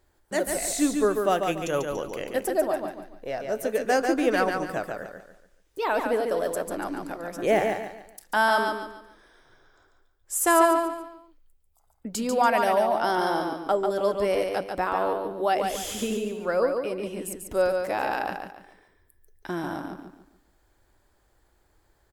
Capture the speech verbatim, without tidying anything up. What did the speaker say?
That's okay. super, super fucking dope, dope looking. looking. It's a good one. one. Yeah, that's yeah, a good. That, that could be an album cover. cover. Yeah, it yeah, could be like a Led Zeppelin album cover or something. Yeah. Um. So, do you, you want to know um, a little bit about what he wrote in his book? Uh, um.